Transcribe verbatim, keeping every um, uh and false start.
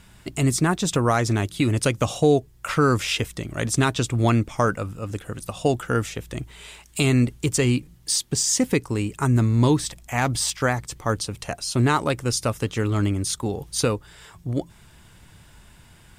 And it's not just a rise in I Q, and it's like the whole curve shifting, right? It's not just one part of, of the curve. It's the whole curve shifting. And it's a specifically on the most abstract parts of tests. So not like the stuff that you're learning in school. So w-